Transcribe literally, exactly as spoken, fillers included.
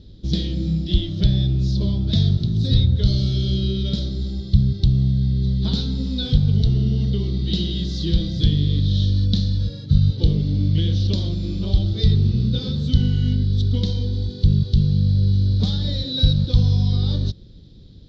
Sind die Fans vom F C Köln, Hannenrud und Wiesje sich und wir schon noch in der Südkurve, weil